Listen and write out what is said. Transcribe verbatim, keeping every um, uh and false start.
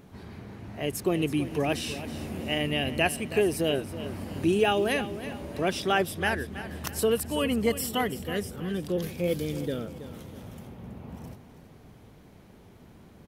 It's going to be brush, and uh, that's because uh, B L M, Brush Lives Matter. So let's go ahead and get started, guys. I'm gonna go ahead and uh,